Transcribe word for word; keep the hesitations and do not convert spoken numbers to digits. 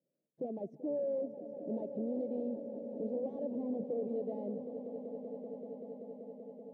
from my schools, in my community. There's a lot of homophobia then.